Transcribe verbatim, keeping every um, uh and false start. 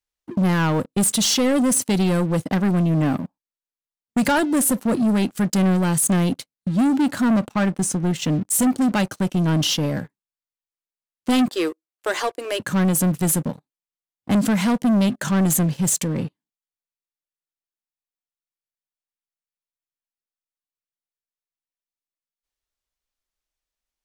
now is to share this video with everyone you know. Regardless of what you ate for dinner last night, you become a part of the solution simply by clicking on share. Thank you for helping make carnism visible and for helping make carnism history.